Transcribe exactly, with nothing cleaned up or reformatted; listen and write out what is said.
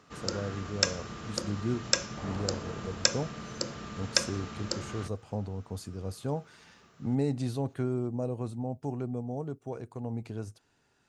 ça va arriver à plus de deux milliards d'habitants. Donc c'est quelque chose à prendre en considération. Mais disons que malheureusement, pour le moment, le poids économique reste